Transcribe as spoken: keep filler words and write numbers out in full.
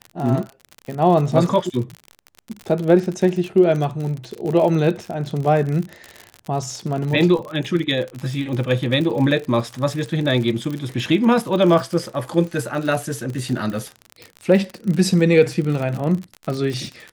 Mhm. Äh, genau, ansonsten. Was kochst du? Das werde ich tatsächlich Rührei machen und oder Omelette, eins von beiden. Was meine Mutter. Wenn du, entschuldige, dass ich unterbreche, wenn du Omelette machst, was wirst du hineingeben? So wie du es beschrieben hast, oder machst du es aufgrund des Anlasses ein bisschen anders? Vielleicht ein bisschen weniger Zwiebeln reinhauen. Also ich